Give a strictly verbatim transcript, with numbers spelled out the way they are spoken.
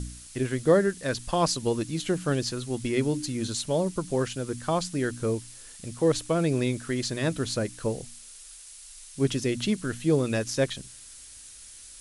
It is regarded as possible that Eastern furnaces will be able to use a smaller proportion of the costlier coke and correspondingly increase in anthracite coal, which is a cheaper fuel in that section.